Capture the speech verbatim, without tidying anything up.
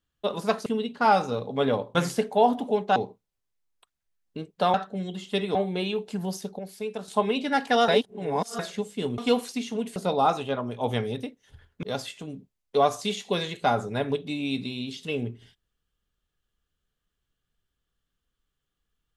Você tá com o filme de casa, ou melhor, mas você corta o contato. Então, com o mundo exterior, então, meio que você concentra somente naquela nossa, assistir o filme. Porque eu assisto muito celular, geralmente, obviamente. Eu assisto, eu assisto coisas de casa, né? Muito de, de streaming.